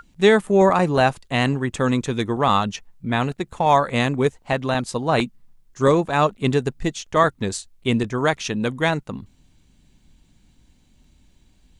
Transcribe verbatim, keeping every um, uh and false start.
Therefore, I left and, returning to the garage, mounted the car and, with headlamps alight, drove out into the pitch darkness in the direction of Grantham.